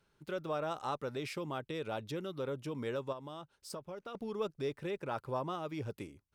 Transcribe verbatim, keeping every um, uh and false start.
તંત્ર દ્વારા આ પ્રદેશો માટે રાજ્યનો દરજ્જો મેળવવામાં સફળતાપૂર્વક દેખરેખ રાખવામાં આવી હતી.